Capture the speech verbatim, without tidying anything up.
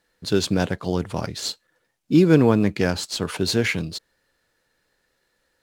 as medical advice, even when the guests are physicians.